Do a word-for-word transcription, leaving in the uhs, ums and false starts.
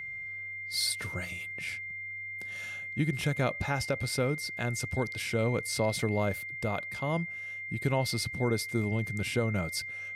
Strange. You can check out past episodes and support the show at saucer life dot com. You can also support us through the link in the show notes.